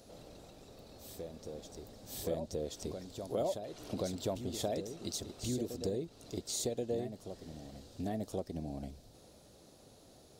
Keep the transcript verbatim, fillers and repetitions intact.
Fantastic. Fantastic. Well, I'm going to jump well, inside. I'm going to jump inside. Day. It's a it's beautiful Saturday. day. It's Saturday. Nine o'clock in the morning. Nine o'clock in the morning.